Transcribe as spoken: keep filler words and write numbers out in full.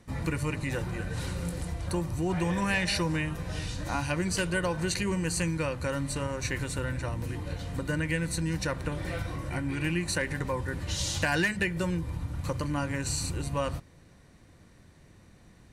Prefer की जाती है, तो वो दोनों हैं इस शो में. Having said that obviously we missing Karan sir, Shekhar sir and शाम Ali, but then again it's a new chapter and we really excited about it. Talent एकदम खतरनाक है इस इस बार.